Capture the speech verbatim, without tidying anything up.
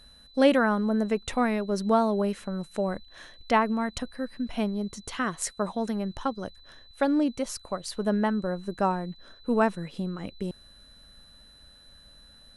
Later on, when the Victoria was well away from the fort, Dagmar took her companion to task for holding in public friendly discourse with a member of the guard, whoever he might be.